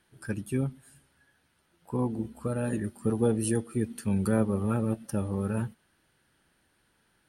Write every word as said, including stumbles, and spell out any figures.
akaryo ko gukora ibikorwa vyo kwitunga, baba batahura